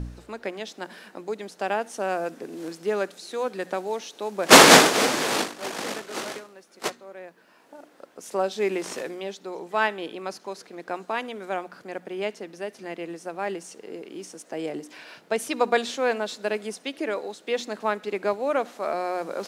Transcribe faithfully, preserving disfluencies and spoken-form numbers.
Мы, конечно, будем стараться сделать все для того, чтобы договоренности, которые сложились между вами и московскими компаниями в рамках мероприятия, обязательно реализовались и состоялись. Спасибо большое, наши дорогие спикеры. Успешных вам переговоров.